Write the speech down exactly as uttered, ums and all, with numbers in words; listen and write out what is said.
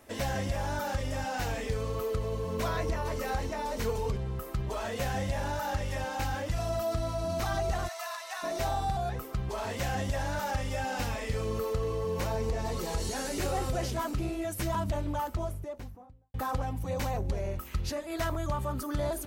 Chérie la mouille wa femme sous les